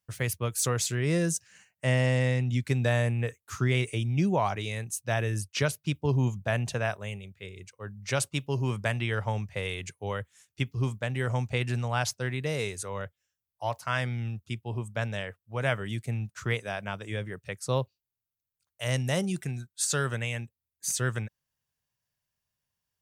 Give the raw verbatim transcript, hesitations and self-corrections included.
for Facebook Sorcery is. And you can then create a new audience that is just people who've been to that landing page, or just people who have been to your homepage, or people who've been to your homepage in the last thirty days, or all-time people who've been there, whatever. You can create that now that you have your pixel. And then you can serve an and serve an